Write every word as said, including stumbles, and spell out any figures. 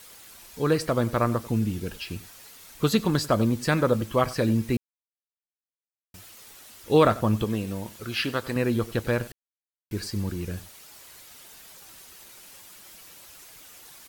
O lei stava imparando a conviverci, così come stava iniziando ad abituarsi all'intensità. Ora, quantomeno, riusciva a tenere gli occhi aperti e a sentirsi morire.